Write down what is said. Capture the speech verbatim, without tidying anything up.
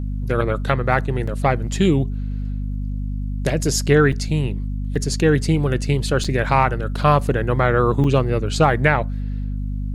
they're they're coming back. I mean, they're five and two. That's a scary team. It's a scary team when a team starts to get hot and they're confident no matter who's on the other side. Now,